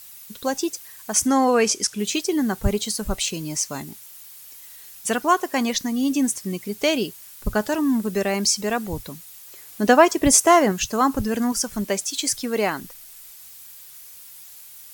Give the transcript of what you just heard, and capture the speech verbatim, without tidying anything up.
платить, основываясь исключительно на паре часов общения с вами. Зарплата, конечно, не единственный критерий, по которому мы выбираем себе работу. Но давайте представим, что вам подвернулся фантастический вариант.